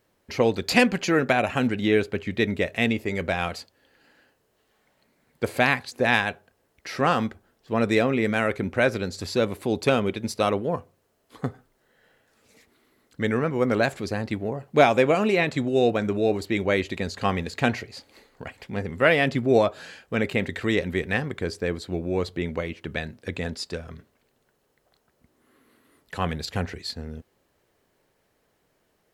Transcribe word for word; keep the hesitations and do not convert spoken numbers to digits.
controlled the temperature in about one hundred years, but you didn't get anything about the fact that Trump is one of the only American presidents to serve a full term who didn't start a war. I mean, remember when the left was anti-war? Well, they were only anti-war when the war was being waged against communist countries, right? They were very anti-war when it came to Korea and Vietnam because there was wars being waged against um, communist countries. And